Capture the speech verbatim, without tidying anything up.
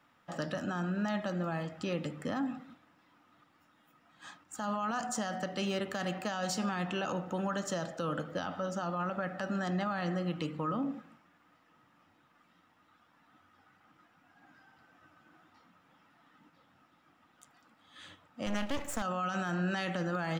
ചേർത്തിട്ട് നന്നായിട്ടൊന്ന് വഴറ്റിയെടുക്കുക. സവാള ചേർത്തിട്ട് ഈ ഒരു കറിക്ക് ആവശ്യമായിട്ടുള്ള ഉപ്പും കൂടെ ചേർത്ത് കൊടുക്കുക. അപ്പോൾ സവാള പെട്ടെന്ന് തന്നെ വഴന്ന് കിട്ടിക്കോളും. എന്നിട്ട് സവാള നന്നായിട്ടൊന്ന് വഴ